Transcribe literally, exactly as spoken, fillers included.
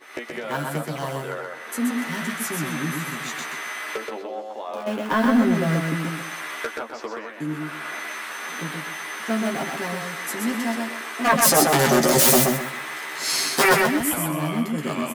Ahnenreihe zum traditionellen Frühstück. Bei Ahnenleuten sondern auch gleich zum Mittag. Noch so würde das sein.